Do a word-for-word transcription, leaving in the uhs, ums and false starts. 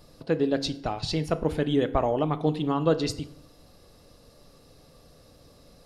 della città senza proferire parola ma continuando a gesticolare